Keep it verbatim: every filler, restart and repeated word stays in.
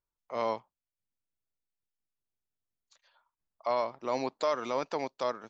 اه اه، لو مضطر، لو انت مضطر